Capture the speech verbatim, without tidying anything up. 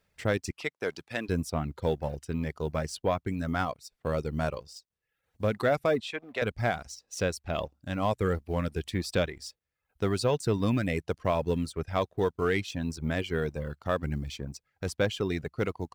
tried to kick their dependence on cobalt and nickel by swapping them out for other metals. But graphite shouldn't get a pass, says Pell, an author of one of the two studies. The results illuminate the problems with how corporations measure their carbon emissions, especially the critical